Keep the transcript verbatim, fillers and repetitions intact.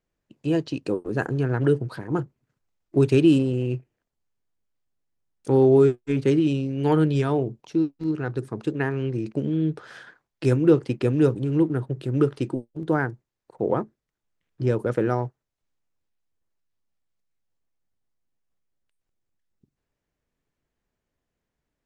Ý là chị kiểu dạng như là làm đơn phòng khám à? Ui thế thì ôi thế thì ngon hơn nhiều chứ. Làm thực phẩm chức năng thì cũng kiếm được thì kiếm được, nhưng lúc nào không kiếm được thì cũng toang, khổ lắm, nhiều cái phải lo.